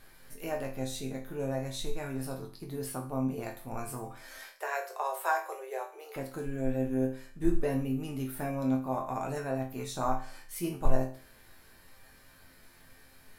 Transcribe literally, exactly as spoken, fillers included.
érdekessége, különlegessége, hogy az adott időszakban miért vonzó. Tehát a fákon ugye a minket körülölevő bükkben még mindig fenn vannak a, a levelek és a színpalett